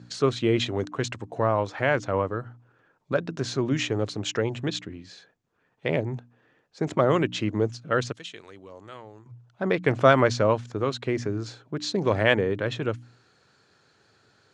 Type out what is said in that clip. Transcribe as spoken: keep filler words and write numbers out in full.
Association with Christopher Quarles has, however, led to the solution of some strange mysteries, and, since my own achievements are sufficiently well known, I may confine myself to those cases which single-handed I should have